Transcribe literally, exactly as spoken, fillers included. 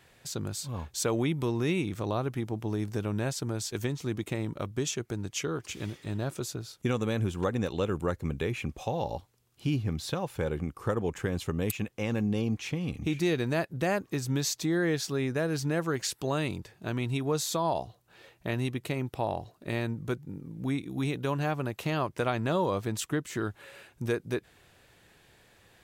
Onesimus. Wow. So we believe, a lot of people believe, that Onesimus eventually became a bishop in the church in, in Ephesus. You know, the man who's writing that letter of recommendation, Paul, he himself had an incredible transformation and a name change. He did, and that that is mysteriously, that is never explained. I mean, he was Saul, and he became Paul. And but we we don't have an account that I know of in Scripture that that